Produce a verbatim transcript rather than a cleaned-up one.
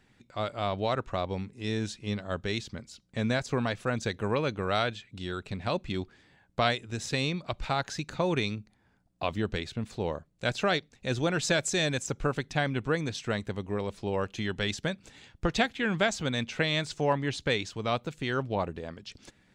uh, water problem is in our basements. And that's where my friends at Gorilla Garage Gear can help you by the same epoxy coating of your basement floor. That's right. As winter sets in, it's the perfect time to bring the strength of a Gorilla floor to your basement. Protect your investment and transform your space without the fear of water damage.